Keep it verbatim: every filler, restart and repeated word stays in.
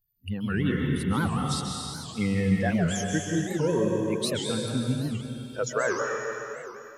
Aunt Maria was not, and that was strictly code except on T V. That's right.